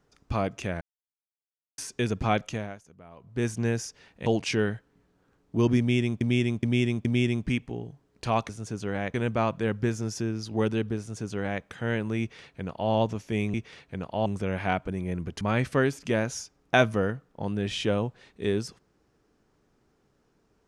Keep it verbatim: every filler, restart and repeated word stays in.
podcast. This is a podcast about business and culture. We'll be meeting, meeting, meeting, meeting people, talking businesses are at, about their businesses, where their businesses are at currently, and all the things and all things that are happening in between. My first guest ever on this show is